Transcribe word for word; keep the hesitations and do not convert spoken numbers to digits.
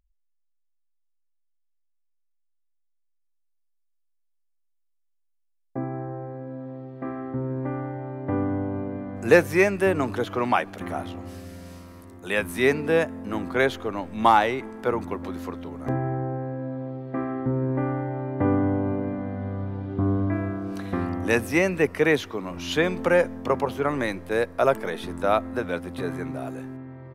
Le aziende non crescono mai per caso. Le aziende non crescono mai per un colpo di fortuna. Le aziende crescono sempre proporzionalmente alla crescita del vertice aziendale.